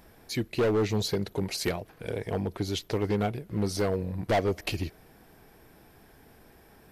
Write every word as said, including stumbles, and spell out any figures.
O que é hoje um centro comercial. É uma coisa extraordinária, mas é um dado adquirido.